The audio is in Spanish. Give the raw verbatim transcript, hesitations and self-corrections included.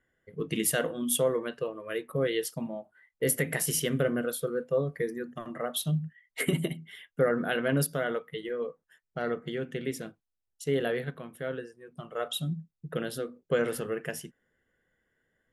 utilizar un solo método numérico y es como, este casi siempre me resuelve todo, que es Newton-Raphson, pero al, al menos para lo que yo, para lo que yo utilizo. Sí, la vieja confiable es Newton-Raphson y con eso puedes resolver casi